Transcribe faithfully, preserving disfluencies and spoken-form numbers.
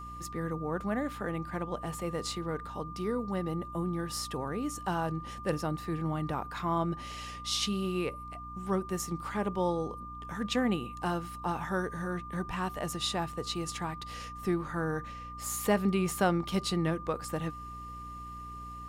Spirit Award winner for an incredible essay that she wrote called Dear Women, Own Your Stories, uh, that is on food and wine dot com. She wrote this incredible her journey of uh, her, her her path as a chef that she has tracked through her seventy some kitchen notebooks that have